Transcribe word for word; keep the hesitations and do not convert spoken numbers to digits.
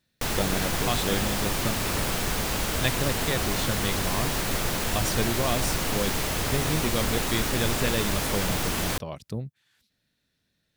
Hasonlítottam. Nekem egy kérdésem még van, az pedig az, hogy még mindig a, hogy az elején a folyamatokban tartunk,